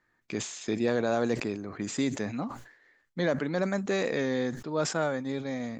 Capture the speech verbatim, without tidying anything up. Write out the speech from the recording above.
que sería agradable que los visites, ¿no? Mira, primeramente eh, tú vas a venir eh,